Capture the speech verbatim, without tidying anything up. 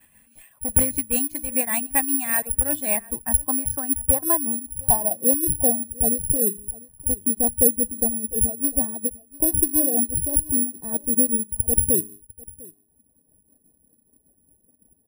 O presidente deverá encaminhar o projeto às comissões permanentes para emissão de pareceres, o que já foi devidamente realizado, configurando-se assim ato jurídico perfeito.